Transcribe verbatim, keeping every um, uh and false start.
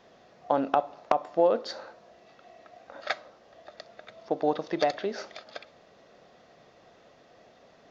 on up upwards for both of the batteries.